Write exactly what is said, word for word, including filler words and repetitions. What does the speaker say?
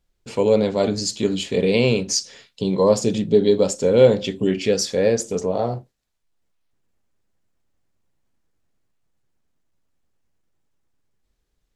falou, né, vários estilos diferentes, quem gosta de beber bastante, curtir as festas lá.